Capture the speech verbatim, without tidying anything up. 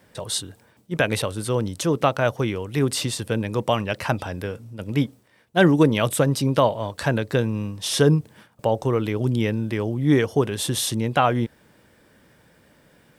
小时，一百个小时之后，你就大概会有六七十分能够帮人家看盘的能力。那如果你要专精到、呃、看得更深，包括了流年、流月或者是十年大运，